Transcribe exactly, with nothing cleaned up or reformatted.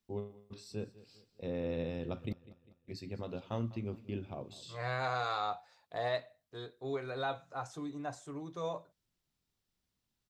forse, è la prima che si chiama The Haunting of Hill House. Ah, è l- u- la- assu- in assoluto